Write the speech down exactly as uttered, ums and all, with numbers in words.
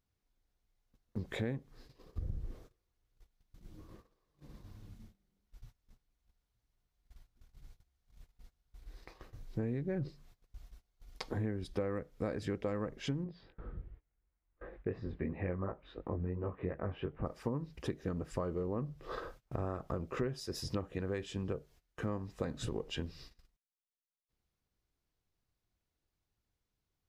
Okay. There you go. Here is direct. That is your directions. This has been Here Maps on the Nokia Asha platform, particularly on the five oh one. Uh, I'm Chris. This is Nokia Innovation dot com. Thanks for watching.